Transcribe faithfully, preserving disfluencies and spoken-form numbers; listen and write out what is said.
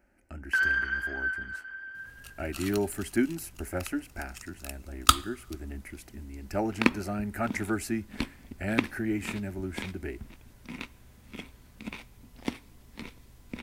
understanding of origins. Ideal for students, professors, pastors, and lay readers with an interest in the intelligent design controversy and creation-evolution debate.